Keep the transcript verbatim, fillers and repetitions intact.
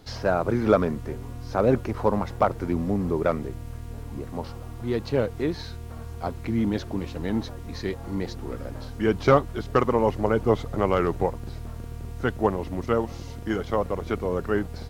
abrir la mente, saber que formes part d'un mundo grande i hermoso. Viatjar és adquirir més coneixements i ser més tolerants. Viatjar és perdre les maletes en l'aeroport, fer cua en els museus i deixar la targeta de crèdit